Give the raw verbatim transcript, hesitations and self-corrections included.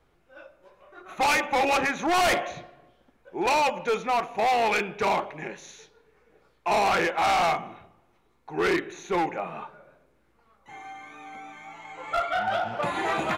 Fight for what is right. Love does not fall in darkness. I am grape soda.